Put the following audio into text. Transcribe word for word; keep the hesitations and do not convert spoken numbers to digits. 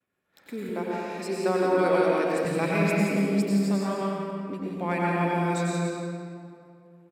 Kyllä. Ja sitten on, voi olla tietysti läheistä ihmistä, sanoo niin painava myös.